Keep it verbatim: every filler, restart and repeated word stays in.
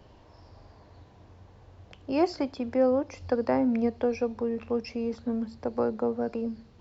если тебе лучше тогда и мне тоже будет лучше если мы с тобой говорим